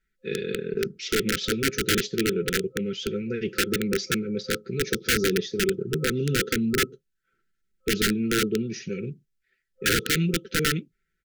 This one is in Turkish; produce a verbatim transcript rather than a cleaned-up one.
e, şey maçlarında çok eleştiri geliyordu. Avrupa maçlarında Icardi'nin beslenmemesi hakkında çok fazla eleştiri geliyordu. Ben yine Okan Buruk özelliğinde olduğunu düşünüyorum. E, Okan Buruk tamam